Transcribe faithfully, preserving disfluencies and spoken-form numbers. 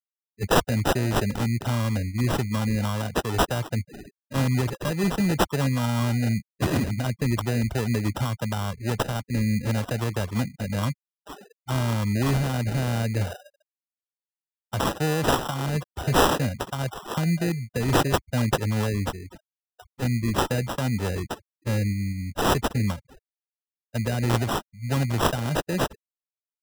expenses and income and use of money and all that sort of stuff. And, and with everything that's going on, and, and I think it's very important that we talk about what's happening in our federal government right now. Um, we have had a full five percent, five hundred basis points in raises in the Fed fund rate in sixteen months. And that is the, one of the fastest